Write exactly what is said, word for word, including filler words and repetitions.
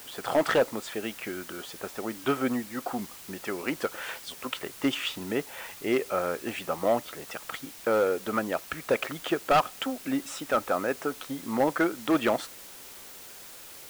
cette rentrée atmosphérique de cet astéroïde devenu du coup météorite, surtout qu'il a été filmé et euh, évidemment qu'il a été repris euh, de manière putaclic par tous les sites internet qui manquent d'audience.